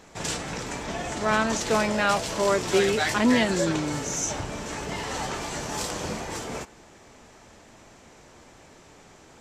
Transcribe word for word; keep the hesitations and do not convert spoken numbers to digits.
Ron is going now for the onions.